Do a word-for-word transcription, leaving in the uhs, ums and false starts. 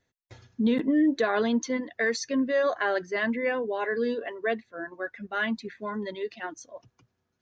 Newton, Darlington, Erskineville, Alexandria, Waterloo and Redfern were combined to form the new council.